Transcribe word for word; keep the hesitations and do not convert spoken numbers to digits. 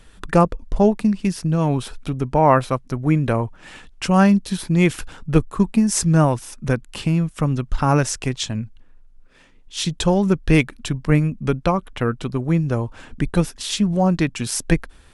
Gup poking his nose through the bars of the window, trying to sniff the cooking smells that came from the palace kitchen. She told the pig to bring the doctor to the window because she wanted to speak